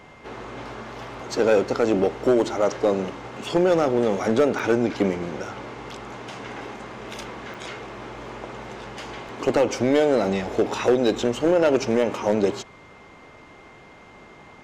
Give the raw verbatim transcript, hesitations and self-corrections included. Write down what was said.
제가 여태까지 먹고 자랐던 소면하고는 완전 다른 느낌입니다. 그렇다고 중면은 아니에요. 그 가운데쯤, 소면하고 중면 가운데쯤.